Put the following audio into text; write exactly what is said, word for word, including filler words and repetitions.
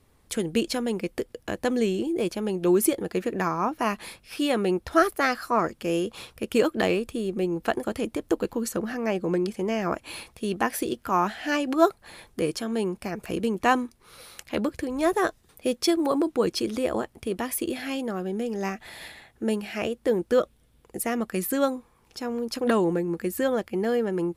chuẩn bị cho mình cái tự, uh, tâm lý để cho mình đối diện với cái việc đó. Và khi mà mình thoát ra khỏi cái, cái ký ức đấy thì mình vẫn có thể tiếp tục cái cuộc sống hàng ngày của mình như thế nào ấy. Thì bác sĩ có hai bước để cho mình cảm thấy bình tâm. Cái bước thứ nhất á, thì trước mỗi một buổi trị liệu ấy, thì bác sĩ hay nói với mình là mình hãy tưởng tượng ra một cái dương trong, trong đầu của mình. Một cái dương là cái nơi mà mình